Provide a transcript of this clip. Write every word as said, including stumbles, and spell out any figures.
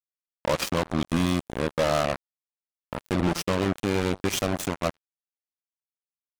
آشنا بودی و خیلی مشتاقیم که بشنویم صحبت